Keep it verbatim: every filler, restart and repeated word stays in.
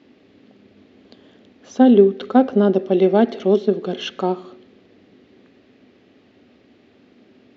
салют как надо поливать розы в горшках